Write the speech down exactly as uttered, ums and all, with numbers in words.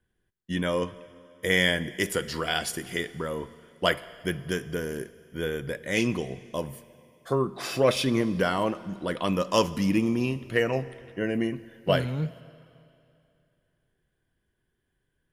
you know, and it's a drastic hit, bro. Like the the the the the angle of her crushing him down, like on the of beating me panel, you know what I mean? Like, mm-hmm.